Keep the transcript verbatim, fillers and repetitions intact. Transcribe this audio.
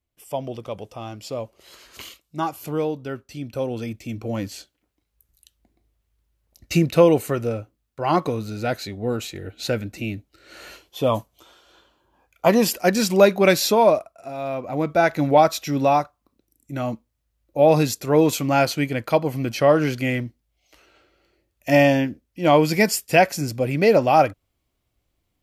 fumbled a couple times. So, not thrilled. Their team total is eighteen points. Team total for the Broncos is actually worse here, seventeen. So, I just I just like what I saw. Uh, I went back and watched Drew Lock, you know, all his throws from last week and a couple from the Chargers game. And, you know, it was against the Texans, but he made a lot of